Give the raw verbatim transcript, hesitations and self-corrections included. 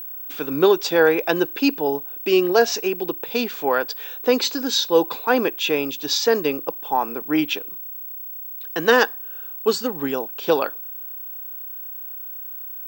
for the military and the people being less able to pay for it thanks to the slow climate change descending upon the region. And that was the real killer.